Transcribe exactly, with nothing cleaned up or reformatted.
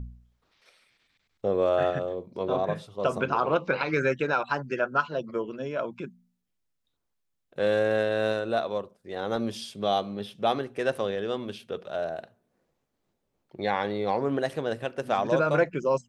ما, ب... ما طب بعرفش خالص طب عن الموضوع. اتعرضت لحاجه زي كده، او حد لمح لك باغنيه او كده؟ أه لا برضه يعني انا مش ب... مش بعمل كده، فغالبا مش ببقى، يعني عمري من الاخر ما دخلت في مش بتبقى علاقة. مركز